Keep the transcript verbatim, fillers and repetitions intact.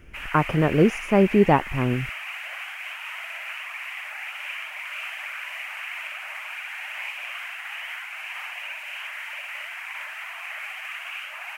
I can at least save you that pain.